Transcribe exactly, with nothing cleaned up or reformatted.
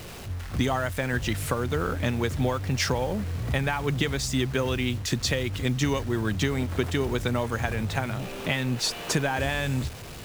the R F energy further and with more control, and that would give us the ability to take and do what we were doing, but do it with an overhead antenna. And to that end,